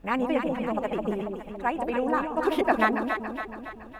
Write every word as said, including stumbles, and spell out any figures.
หน้านี้ก็ยังคงทำตัวปกติดีใครจะไปรู้ล่ะก็คิดแบบนั้น